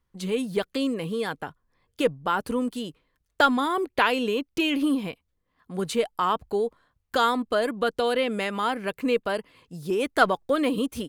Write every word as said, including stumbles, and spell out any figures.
مجھے یقین نہیں آتا کہ باتھ روم کی تمام ٹائلیں ٹیڑھی ہیں! مجھے آپ کو کام پر بطور معمار رکھنے پر یہ توقع نہیں تھی۔